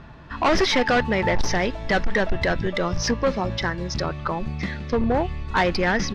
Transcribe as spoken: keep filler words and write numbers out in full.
Also check out my website w w w dot super wow channels dot com for more ideas,